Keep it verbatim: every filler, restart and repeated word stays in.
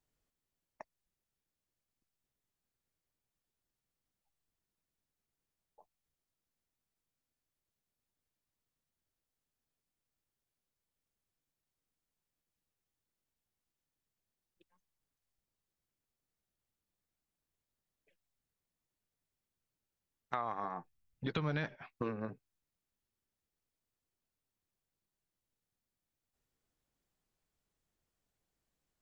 हाँ हाँ। ये तो मैंने हम्म,